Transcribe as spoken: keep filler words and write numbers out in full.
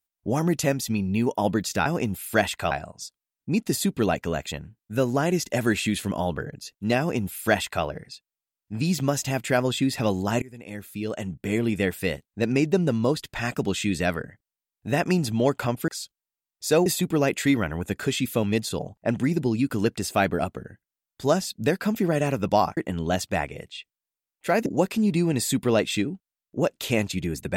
Warmer temps mean new Allbirds style in fresh styles. Meet the Superlight Collection, the lightest ever shoes from Allbirds, now in fresh colors. These must-have travel shoes have a lighter-than-air feel and barely-there fit that made them the most packable shoes ever. That means more comforts. So is Superlight Tree Runner with a cushy foam midsole and breathable eucalyptus fiber upper. Plus, they're comfy right out of the box and less baggage. Try the What can you do in a Superlight shoe? What can't you do is the best.